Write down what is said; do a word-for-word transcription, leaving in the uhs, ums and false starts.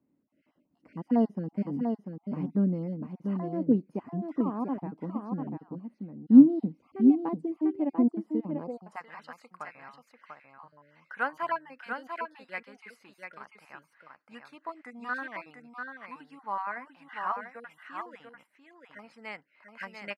가사에서는, 가사에서는 말로는 사랑하고 있지 않다라고 하지만 이미 사랑에 빠진 상태라는 것을 아마 시작을 하셨을 거예요. 어, 그런 사람에게 그런 사람에게 이야기해 줄 수 있을 것 같아요. You keep on denying who you are and how you're feeling. 당신은 당신의